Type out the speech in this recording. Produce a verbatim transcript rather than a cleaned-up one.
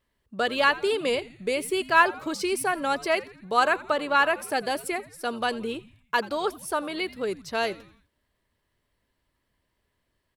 बरियातीमे बेसीकाल खुशीसँ नचैत बरक परिवारक सदस्य, सम्बन्धी आ दोस्त सम्मिलित होइत छथि।